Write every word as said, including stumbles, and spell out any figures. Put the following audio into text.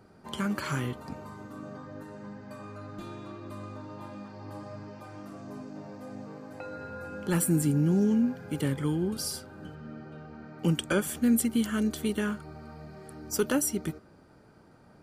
lang halten. Lassen Sie nun wieder los und öffnen Sie die Hand wieder, sodass Sie beginnen,